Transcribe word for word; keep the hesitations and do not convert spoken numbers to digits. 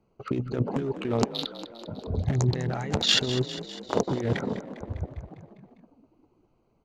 with the blue clothes, and their eyes showed fear.